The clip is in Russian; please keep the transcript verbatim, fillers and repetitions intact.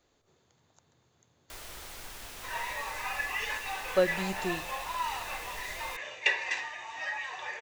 побитый